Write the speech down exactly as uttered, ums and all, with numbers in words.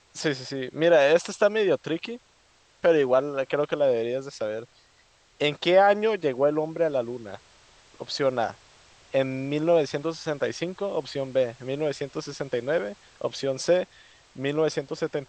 Sí, sí, sí. Mira, esta está medio tricky, pero igual creo que la deberías de saber. ¿En qué año llegó el hombre a la luna? Opción A, en mil novecientos sesenta y cinco. Opción B, mil novecientos sesenta y nueve. Opción C, mil novecientos setenta